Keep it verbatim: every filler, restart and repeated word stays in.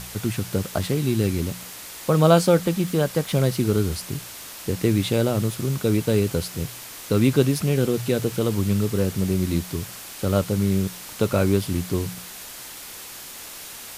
हटू शकतात अशाही लिहिल्या गेल्या. पण मला असं वाटतं की त्या त्या क्षणाची गरज असते, त्या त्या विषयाला अनुसरून कविता येत असते. कवी कधीच नाही ठरवत की आता चला भुजंग प्रयातमध्ये मी लिहितो, चला आता मी फक्त काव्यच लिहितो.